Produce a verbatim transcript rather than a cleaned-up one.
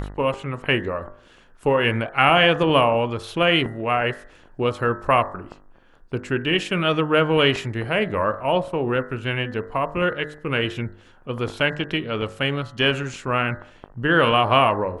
expulsion of Hagar. For in the eye of the law, the slave wife was her property. The tradition of the revelation to Hagar also represented the popular explanation of the sanctity of the famous desert shrine Bir Lahai.